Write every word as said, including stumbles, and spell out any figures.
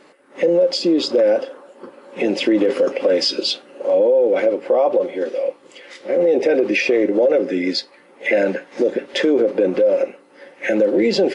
And let's use that in three different places. Oh, I have a problem here, though. I only intended to shade one of these, and look at two have been done. And the reason